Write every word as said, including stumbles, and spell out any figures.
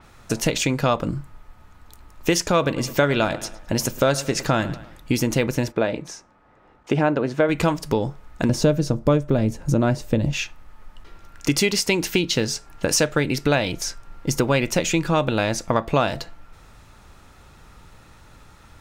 of texturing carbon. This carbon is very light and is the first of its kind used in table tennis blades. The handle is very comfortable and the surface of both blades has a nice finish. The two distinct features that separate these blades is the way the texturing carbon layers are applied.